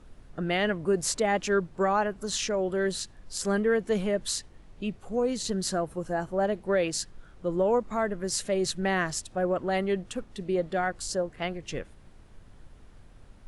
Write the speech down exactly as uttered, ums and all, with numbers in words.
A man of good stature, broad at the shoulders, slender at the hips, he poised himself with athletic grace, the lower part of his face masked by what Lanyard took to be a dark silk handkerchief.